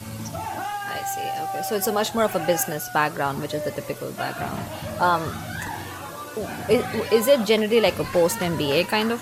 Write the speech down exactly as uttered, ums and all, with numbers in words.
I see. Okay, so it's a much more of a business background, which is the typical background. Um, is, is it generally like a post M B A kind of